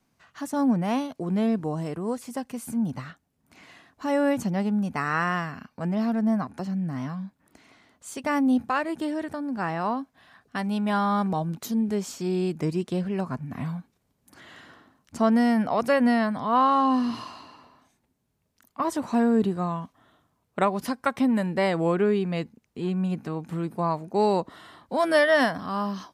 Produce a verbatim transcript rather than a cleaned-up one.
하성운의 오늘 뭐해로 시작했습니다. 화요일 저녁입니다. 오늘 하루는 어떠셨나요? 시간이 빠르게 흐르던가요? 아니면 멈춘 듯이 느리게 흘러갔나요? 저는 어제는 아 아직 화요일이가 라고 착각했는데 월요일임에도 불구하고 오늘은 아